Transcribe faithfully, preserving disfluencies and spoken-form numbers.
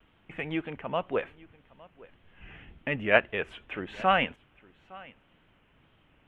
anything you can come up with. And yet it's through science.